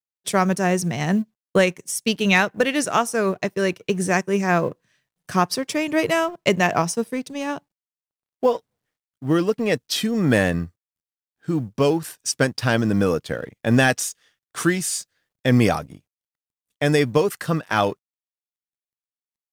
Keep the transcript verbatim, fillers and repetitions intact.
traumatized man, like speaking out. But it is also, I feel like, exactly how cops are trained right now. And that also freaked me out. Well, we're looking at two men who both spent time in the military, and that's Kreese and Miyagi. And they both come out